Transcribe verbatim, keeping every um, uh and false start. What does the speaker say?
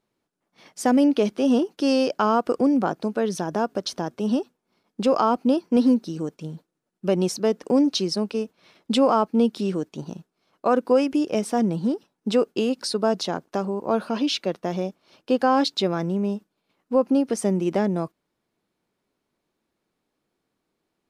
سامعین کہتے ہیں کہ آپ ان باتوں پر زیادہ پچھتاتے ہیں جو آپ نے نہیں کی ہوتی بنسبت ان چیزوں کے جو آپ نے کی ہوتی ہیں، اور کوئی بھی ایسا نہیں جو ایک صبح جاگتا ہو اور خواہش کرتا ہے کہ کاش جوانی میں وہ اپنی پسندیدہ نوکری